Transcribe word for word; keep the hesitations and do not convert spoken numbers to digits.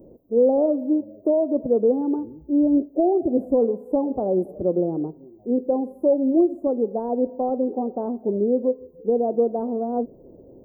leve todo o problema e encontre solução para esse problema. Então, sou muito solidária e podem contar comigo, vereador Darlan.